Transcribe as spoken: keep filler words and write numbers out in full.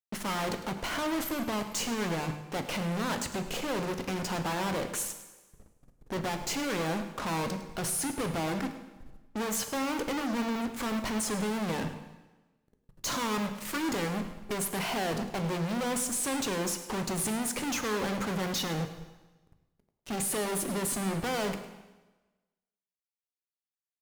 a powerful bacteria that cannot be killed with antibiotics. The bacteria, called a superbug, was found in a woman from Pennsylvania. Tom Frieden is the head of the U S Centers for Disease Control and Prevention. He says this new bug